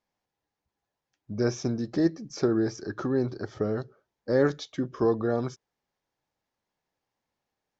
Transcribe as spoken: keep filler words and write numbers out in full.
The syndicated series "A Current Affair" aired two programs.